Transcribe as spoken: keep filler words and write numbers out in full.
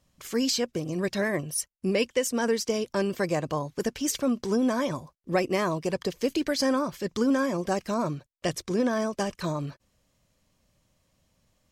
Free shipping and returns. Make this Mother's Day unforgettable with a piece from Blue Nile. Right now, get up to fifty percent off at Blue Nile dot com. That's Blue Nile dot com.